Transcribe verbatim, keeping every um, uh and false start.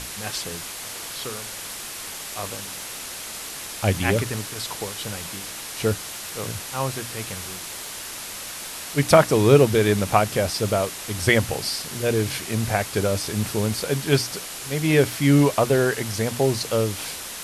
message, sermon, of an idea, academic discourse, an idea. Sure. So sure. How is it taken root? We've talked a little bit in the podcast about examples that have impacted us, influenced, and just maybe a few other examples of